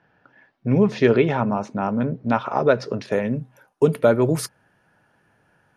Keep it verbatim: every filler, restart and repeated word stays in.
Nur für Reha-Maßnahmen nach Arbeitsunfällen und bei Berufs